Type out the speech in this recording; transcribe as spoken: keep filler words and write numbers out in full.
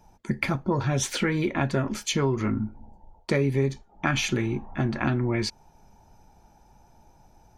The couple has three adult children: David, Ashley, and Anne Wesley.